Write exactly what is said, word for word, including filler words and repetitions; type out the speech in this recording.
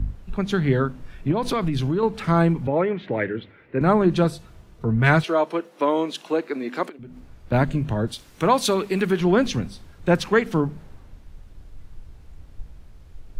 sequencer here. You also have these real-time volume sliders that not only adjust for master output, phones, click, and the accompaniment backing parts, but also individual instruments. That's great for